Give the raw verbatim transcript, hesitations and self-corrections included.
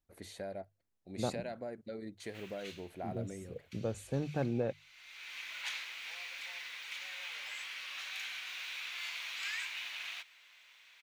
في الشارع، ومن لا الشارع بقى يبداوا يتشهروا بقى، يبقوا في العالميه بس وكده. بس انت اللي